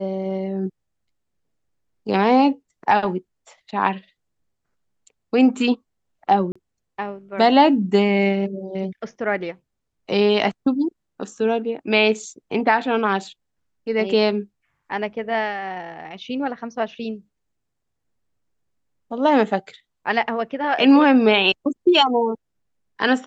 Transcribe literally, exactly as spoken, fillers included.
آه، جماد اوت. مش عارفة. وانتي؟ اوت. او برضه. بلد آه، استراليا. آه، اثيوبيا. استراليا. ماشي، انت عشرة من عشرة. كده ماشي. كام؟ انا كده عشرين ولا خمسة وعشرين؟ والله ما فاكرة. لا، هو كده كده. المهم يعني بصي، انا انا